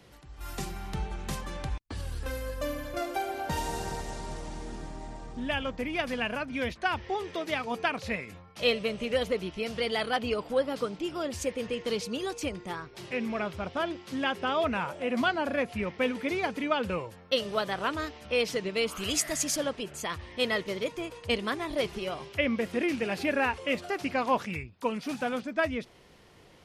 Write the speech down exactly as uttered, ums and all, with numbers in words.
La lotería de la radio está a punto de agotarse. El veintidós de diciembre la radio juega contigo el setenta y tres mil ochenta. En Morazarzal, La Tahona, Hermana Recio, Peluquería Tribaldo. En Guadarrama, S D B Estilistas y Solo Pizza. En Alpedrete, Hermana Recio. En Becerril de la Sierra, Estética Goji. Consulta los detalles.